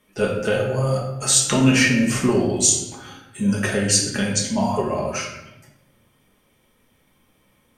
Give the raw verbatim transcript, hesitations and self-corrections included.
that there were astonishing flaws in the case against Maharaj.